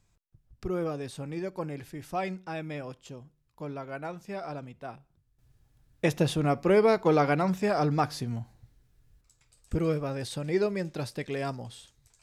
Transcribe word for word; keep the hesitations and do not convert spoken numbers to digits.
Prueba de sonido con el Fifine A M ocho, con la ganancia a la mitad. Esta es una prueba con la ganancia al máximo. Prueba de sonido mientras tecleamos.